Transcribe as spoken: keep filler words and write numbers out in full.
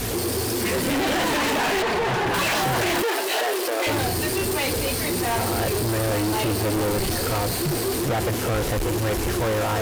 This is my secret now. Uh, my YouTube video, which is called Rapid Prototyping Right Before Your Eyes.